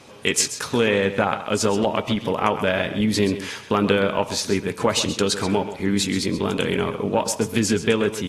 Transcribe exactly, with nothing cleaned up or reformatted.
It's clear that there's a lot of people out there using Blender. Obviously, the question does come up: who's using Blender? You know, what's the visibility